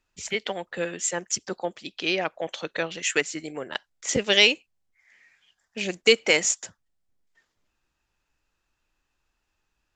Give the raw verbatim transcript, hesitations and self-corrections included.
C'est donc euh, c'est un petit peu compliqué. À contre-cœur, j'ai choisi limonade. C'est vrai, je déteste.